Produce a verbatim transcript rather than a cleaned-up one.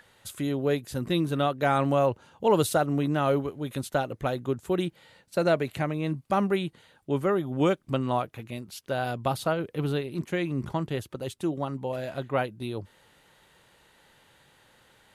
few weeks and things are not going well, all of a sudden we know we can start to play good footy. So they'll be coming in. Bunbury were very workmanlike against uh, Busso. It was an intriguing contest, but they still won by a great deal.